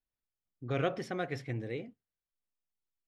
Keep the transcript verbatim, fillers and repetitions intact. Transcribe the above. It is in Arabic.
جربت سمك اسكندرية؟